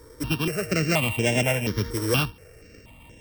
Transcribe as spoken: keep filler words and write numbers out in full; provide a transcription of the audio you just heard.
Si tu traslado se va a ganar en efectividad,